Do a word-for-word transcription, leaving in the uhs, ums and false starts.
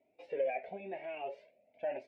Today I cleaned the house trying to